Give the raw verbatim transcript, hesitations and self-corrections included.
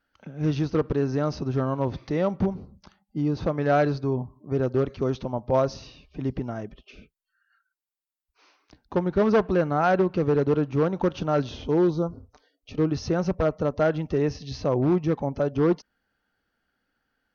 Registro a presença do Jornal Novo Tempo e os familiares do vereador que hoje toma posse, Felipe Naibrit. Comunicamos ao plenário que a vereadora Dione Cortinaz de Souza tirou licença para tratar de interesses de saúde a contar de oito